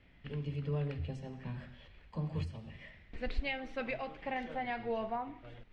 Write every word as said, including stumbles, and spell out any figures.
w indywidualnych piosenkach konkursowych. Zaczniemy sobie od kręcenia głową.